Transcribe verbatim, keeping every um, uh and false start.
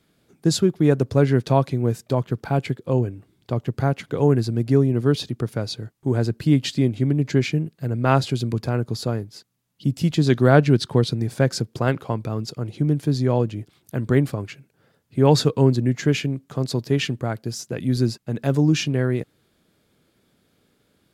This week we had the pleasure of talking with Doctor Patrick Owen. Doctor Patrick Owen is a McGill University professor who has a P H D in human nutrition and a master's in botanical science. He teaches a graduate's course on the effects of plant compounds on human physiology and brain function. He also owns a nutrition consultation practice that uses an evolutionary